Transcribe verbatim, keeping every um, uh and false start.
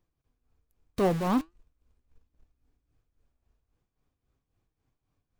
тоба,